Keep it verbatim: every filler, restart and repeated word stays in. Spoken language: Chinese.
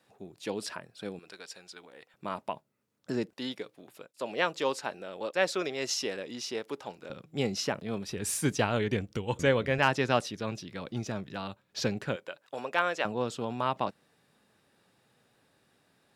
互纠缠，所以我们这个称之为妈宝。这是第一个部分。怎么样纠缠呢？我在书里面写了一些不同的面向，因为我们写四加二有点多，所以我跟大家介绍其中几个我印象比较深刻的。我们刚刚讲过说妈宝